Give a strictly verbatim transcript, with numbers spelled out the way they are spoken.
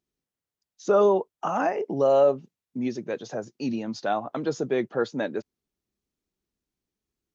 So I love music that just has E D M style. I'm just a big person that just